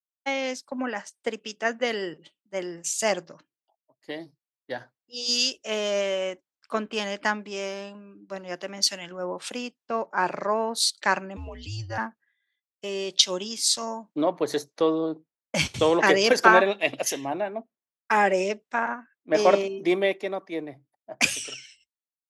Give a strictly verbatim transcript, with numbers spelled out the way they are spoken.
es como las tripitas del del cerdo. Okey, ya. Y, eh, contiene también, bueno, ya te mencioné el huevo frito, arroz, carne molida, eh, chorizo, No, pues es todo todo lo que puedes arepa comer en en la semana, ¿no? arepa, Mejor eh dime qué no tiene. No te creas.